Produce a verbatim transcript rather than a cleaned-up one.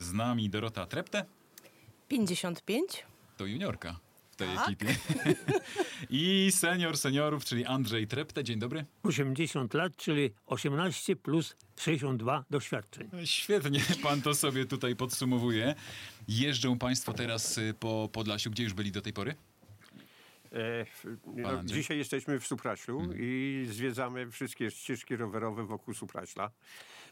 Z nami Dorota Trepte. pięćdziesiąt pięć. To juniorka w tej tak? ekipie. I senior seniorów, czyli Andrzej Trepte. Dzień dobry. osiemdziesiąt lat, czyli osiemnaście plus sześćdziesiąt dwa doświadczeń. Świetnie pan to sobie tutaj podsumowuje. Jeżdżą państwo teraz po Podlasiu. Gdzie już byli do tej pory? E, no, dzisiaj jesteśmy w Supraślu hmm. i zwiedzamy wszystkie ścieżki rowerowe wokół Supraśla.